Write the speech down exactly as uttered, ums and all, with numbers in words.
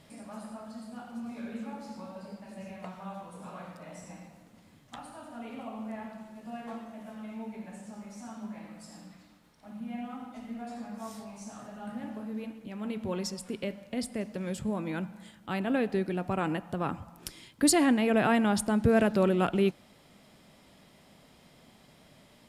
Vastauksesta luin jo yli kaksi vuotta sitten tekemään valtuustoaloitteeseen. Vastausta oli ilo lukea ja toivon, että moni muukin tässä salissa on lukenut sen. On hienoa, että Jyväskylän kaupungissa otetaan melko hyvin ja monipuolisesti esteettömyys huomioon. Aina löytyy kyllä parannettavaa. Kysehän ei ole ainoastaan pyörätuolilla liikkumisesta.